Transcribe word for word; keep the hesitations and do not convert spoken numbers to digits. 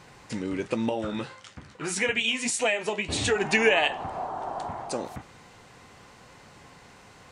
mood at the moment. If this is gonna be easy slams, I'll be sure to do that. Don't.